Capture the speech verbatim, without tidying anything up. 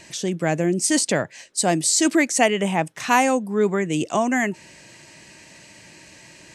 actually brother and sister. So I'm super excited to have Kyle Gruber, the owner and